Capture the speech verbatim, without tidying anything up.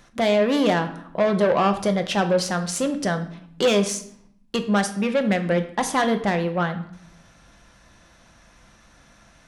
Diarrhea, although often a troublesome symptom, is, it must be remembered, a salutary one.